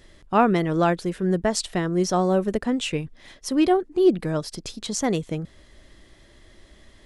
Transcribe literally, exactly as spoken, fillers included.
Our men are largely from the best families all over the country, so we don't need girls to teach us anything.